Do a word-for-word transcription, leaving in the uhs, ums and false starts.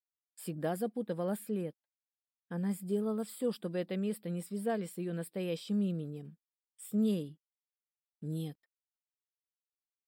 Всегда запутывала след. Она сделала все, чтобы это место не связали с ее настоящим именем. С ней. Нет.